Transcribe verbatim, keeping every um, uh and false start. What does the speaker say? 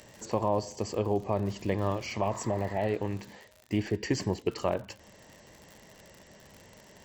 voraus, dass Europa nicht länger Schwarzmalerei und Defätismus betreibt.